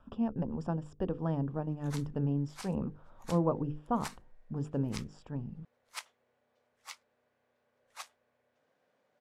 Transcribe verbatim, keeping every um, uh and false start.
encampment was on a spit of land running out into the main stream, or what we thought was the main stream.